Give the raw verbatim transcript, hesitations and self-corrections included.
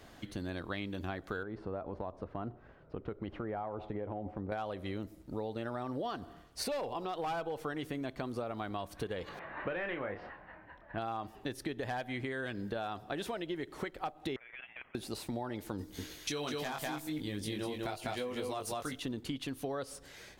and then it rained in High Prairie, so that was lots of fun. So it took me three hours to get home from Valley View and rolled in around one. So I'm not liable for anything that comes out of my mouth today. But anyways, um, it's good to have you here, and uh, I just wanted to give you a quick update this morning from Joe and Joe Kathy. Kathy. You, you, you know, you know Pastor, Pastor Joe does lots of preaching and teaching for us.